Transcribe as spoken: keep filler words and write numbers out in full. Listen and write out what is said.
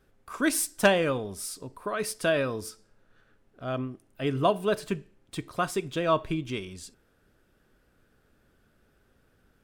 Chris Tales, or Christ Tales, um, a love letter to, to classic J R P Gs.